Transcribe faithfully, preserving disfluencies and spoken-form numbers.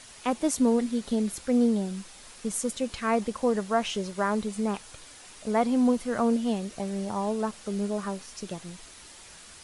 At this moment he came springing in. His sister tied the cord of rushes round his neck, led him with her own hand, and we all left the little house together.